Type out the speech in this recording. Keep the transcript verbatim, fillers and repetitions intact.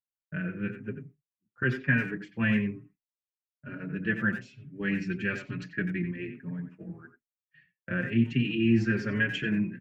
Uh, the, the, Chris kind of explained uh, the different ways adjustments could be made going forward. Uh, A T Es, as I mentioned,